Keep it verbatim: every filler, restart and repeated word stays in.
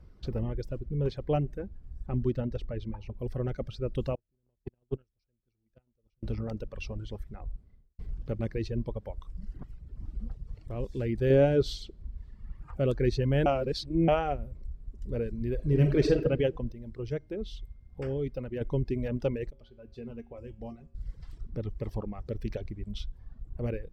també amb aquesta mateixa planta amb vuitanta espais més, el qual farà una capacitat total d'unes dos-centes vuitanta a dos-centes noranta persones al final, per anar creixent a poc a poc. La idea és, el creixement, anirem creixent tan aviat com tinguem projectes o tan aviat com tinguem també capacitat gent adequada i bona per formar, per ficar aquí dins. A veure,